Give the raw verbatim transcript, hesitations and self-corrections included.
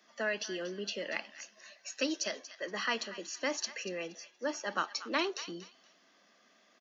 Authority on Meteorites stated that the height of its first appearance was about ninety.